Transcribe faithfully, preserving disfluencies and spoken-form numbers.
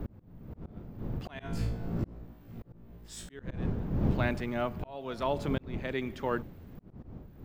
uh, plant, spearheaded the planting of. Paul was ultimately heading toward